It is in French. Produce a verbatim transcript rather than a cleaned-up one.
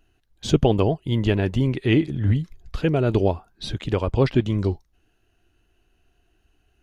Cependant, Indiana Ding est, lui, très maladroit, ce qui le rapproche de Dingo.